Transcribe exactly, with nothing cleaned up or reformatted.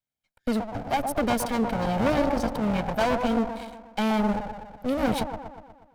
Because that's the best time for me to learn, because that's when you're developing, and, you know,